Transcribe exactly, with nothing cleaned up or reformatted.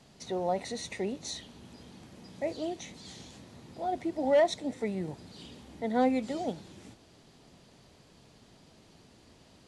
Still likes his treats. Right, Mooch? A lot of people were asking for you and how you're doing.